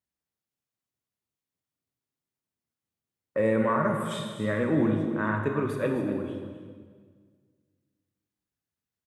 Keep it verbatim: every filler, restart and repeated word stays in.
آه معرفش يعني، قول، اعتبره سؤال وقول.